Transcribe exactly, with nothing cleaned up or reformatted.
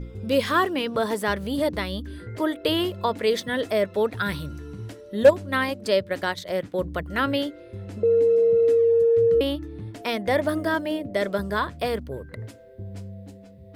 बिहार में ॿ हज़ार वीह ताईं कुल टे ऑपरेशनल एयरपोर्ट आहिनि। लोकनायक जयप्रकाश एयरपोर्ट पटना में ऐं दरभंगा में दरभंगा एयरपोर्ट।